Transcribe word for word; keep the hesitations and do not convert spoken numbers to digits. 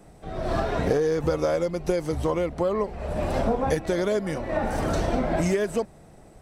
eh, verdaderamente defensores del pueblo, este gremio. Y eso